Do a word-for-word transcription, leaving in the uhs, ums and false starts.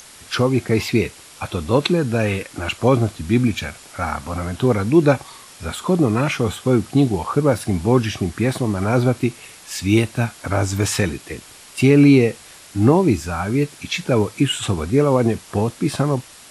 čovjeka i svijet, a to dotle da je naš poznati bibličar Fra Bonaventura Duda za shodno našao svoju knjigu o hrvatskim božićnim pjesmama nazvati Svijeta razveselitelj. Cijeli je Novi Zavjet i čitavo Isusovo djelovanje potpisano